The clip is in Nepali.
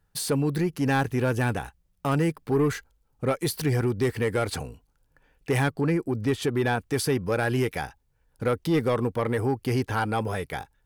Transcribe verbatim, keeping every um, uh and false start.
समुद्री किनारतिर जाँदा अनेक पुरुष र स्त्रीहरू देख्ने गर्छौँ। त्यहाँ कुनै उद्देश्यबिना त्यसै बरालिएका र के गर्नुपर्ने हो केही थाहा नभएका।